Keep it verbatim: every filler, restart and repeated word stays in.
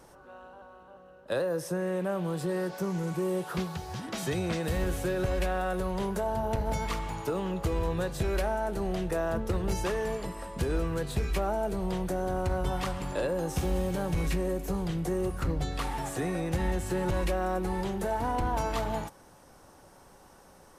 ऐसे न मुझे तुम देखो, सीने से लगा लूंगा तुमको, मैं चुरा लूंगा तुमसे, दिल में छुपा लूंगा। ऐसे न मुझे तुम देखो, सीने से लगा लूंगा।